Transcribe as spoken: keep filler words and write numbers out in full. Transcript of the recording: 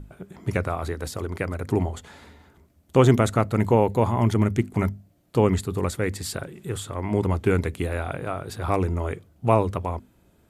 mikä tämä asia tässä oli, mikä meidän lumous. Toisinpäin katsoa, niin K K:han on semmoinen pikkuinen toimisto tuolla Sveitsissä, jossa on muutama työntekijä ja, ja se hallinnoi valtavaa